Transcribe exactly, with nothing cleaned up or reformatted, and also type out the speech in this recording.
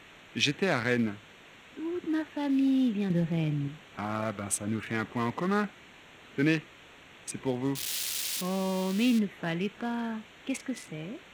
J'étais à Rennes. Toute ma famille vient de Rennes. Ah ben ça nous fait un point en commun. Tenez, c'est pour vous. Oh, mais il ne fallait pas. Qu'est-ce que c'est?